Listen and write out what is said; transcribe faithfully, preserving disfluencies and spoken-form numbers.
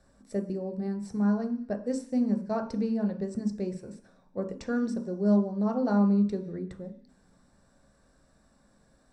said the old man, smiling, "but this thing has got to be on a business basis, or the terms of the will will not allow me to agree to it."